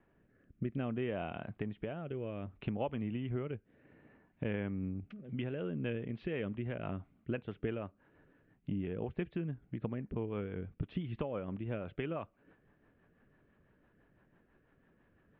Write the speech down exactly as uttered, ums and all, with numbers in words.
Mit navn det er Dennis Bjerre, og det var Kim Robin, I lige hørte. Øhm, vi har lavet en, en serie om de her landsholdsspillere i øh, Aarhus Stiftstidende. Vi kommer ind på, øh, på ti historier om de her spillere.